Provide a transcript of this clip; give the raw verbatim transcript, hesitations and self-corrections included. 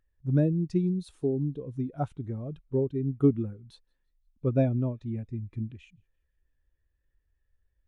The men teams formed of the afterguard brought in good loads, but they are not yet in condition.